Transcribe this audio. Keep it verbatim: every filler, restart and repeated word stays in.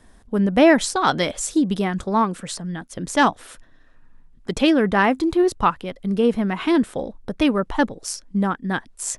When the bear saw this, he began to long for some nuts himself. The tailor dived into his pocket and gave him a handful, but they were pebbles, not nuts.